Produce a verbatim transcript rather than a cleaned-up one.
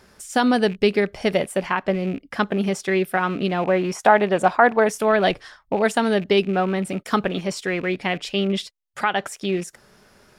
some of the bigger pivots that happened in company history from, you know, where you started as a hardware store? Like, what were some of the big moments in company history where you kind of changed product S K Us?